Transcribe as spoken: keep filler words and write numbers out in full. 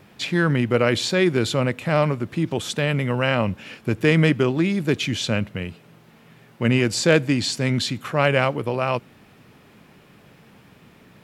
hear me, but I say this on account of the people standing around, that they may believe that you sent me." When he had said these things, he cried out with a loud